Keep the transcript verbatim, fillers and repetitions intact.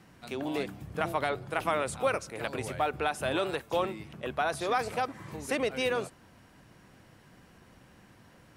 que une Trafalgar, Trafalgar Square, que es la principal plaza de Londres, con el Palacio de Buckingham. Se metieron...